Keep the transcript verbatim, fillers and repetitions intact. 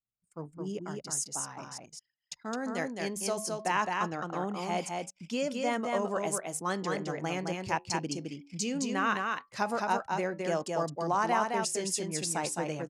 for we, we are despised. despised. Turn, Turn their, their insults, insults back, back on their, on their own, own heads. heads. Give, Give them, them over, over as plunder in the land, land of captivity. captivity. Do, Do not cover, cover up their, their guilt, guilt or blot out their sins from your sight, where they have